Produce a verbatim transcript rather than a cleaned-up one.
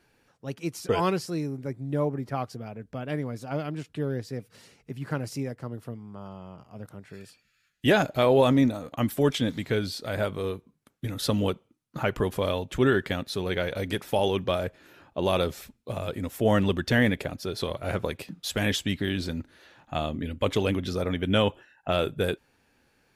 Like it's right. honestly like nobody talks about it. But anyways, I, I'm just curious if if you kind of see that coming from uh, other countries. Yeah, uh, well, I mean, uh, I'm fortunate because I have a you know somewhat high profile Twitter account, so like I, I get followed by a lot of uh, you know foreign libertarian accounts. So I have like Spanish speakers and um, you know a bunch of languages I don't even know uh, that